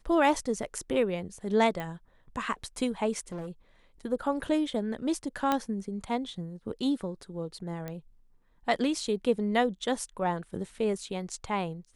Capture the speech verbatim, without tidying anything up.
Poor Esther's experience had led her, perhaps too hastily, to the conclusion that Mister Carson's intentions were evil towards Mary. At least she had given no just ground for the fears she entertained